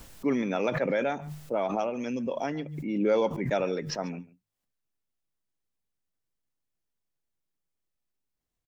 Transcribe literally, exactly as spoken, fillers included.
culminar la carrera, trabajar al menos dos años y luego aplicar al examen.